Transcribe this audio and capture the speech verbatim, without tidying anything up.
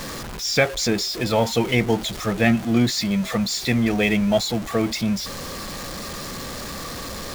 Sepsis is also able to prevent leucine from stimulating muscle proteins.